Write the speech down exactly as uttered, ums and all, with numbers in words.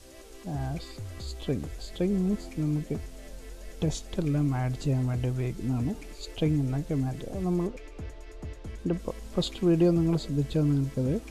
as string. String means നമുക്ക് text എല്ലാം add ചെയ്യാൻ വേണ്ടി ഉപയോഗിക്കുന്നതാണ് സ്ട്രിങ് എന്ന കമാൻഡ്. നമ്മൾ ഫസ്റ്റ് വീഡിയോ നിങ്ങൾ ശ്രദ്ധിച്ചാൽ നിങ്ങൾക്കത്